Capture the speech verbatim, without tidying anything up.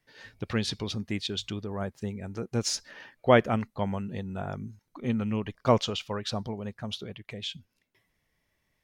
the principals and teachers do the right thing, and th- that's quite uncommon in um, in the Nordic cultures, for example, when it comes to education.